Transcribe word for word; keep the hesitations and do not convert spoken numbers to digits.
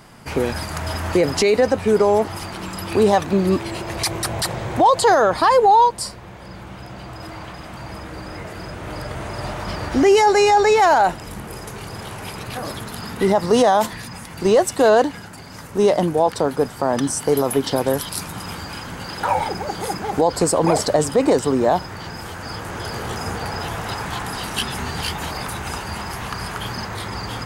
Here. We have Jada the poodle. We have M Walter. Hi, Walt. Leah, Leah, Leah. We have Leah. Leah's good. Leah and Walt are good friends. They love each other. Walt is almost as big as Leah.